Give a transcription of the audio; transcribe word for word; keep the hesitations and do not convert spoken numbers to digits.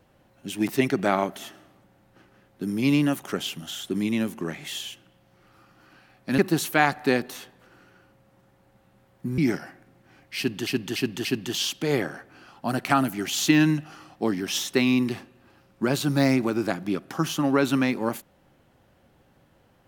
as we think about the meaning of Christmas, the meaning of grace, and look at this fact that fear should, should, should, should despair on account of your sin or your stained resume, whether that be a personal resume or a